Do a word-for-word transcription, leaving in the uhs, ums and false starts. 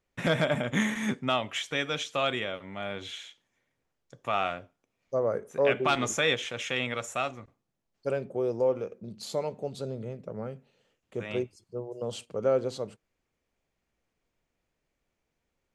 Não, gostei da história, mas epá, Está bem. epá, não Olha, sei, ach- achei engraçado. tranquilo, olha, só não contes a ninguém também, que é para Sim. isso eu não se espalhar, já sabes